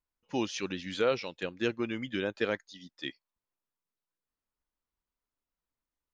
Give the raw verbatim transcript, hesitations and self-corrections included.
repose sur les usages en termes d'ergonomie de l'interactivité.